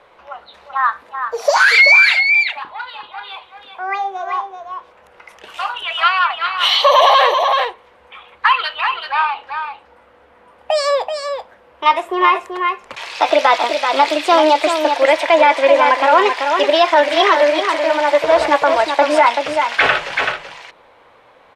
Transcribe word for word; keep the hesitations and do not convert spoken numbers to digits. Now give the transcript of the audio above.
Надо снимать, снимать. Так, ребята, ребята, на плите у меня тушится курочка, я отварила макароны, и приехал Дима, которому надо срочно помочь. Побежали, побежали.